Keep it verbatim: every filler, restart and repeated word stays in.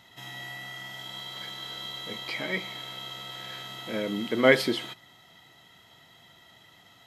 Okay, um, the motor's